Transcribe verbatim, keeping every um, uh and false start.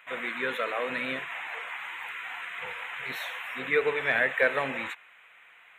तो videos allow नहीं है। इस वीडियो को भी मैं ऐड कर रहा हूँ बीच